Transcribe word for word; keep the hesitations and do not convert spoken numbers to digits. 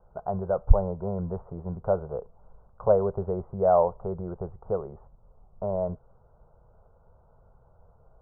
ended up playing a game this season because of it. Clay with his A C L, K D with his Achilles. And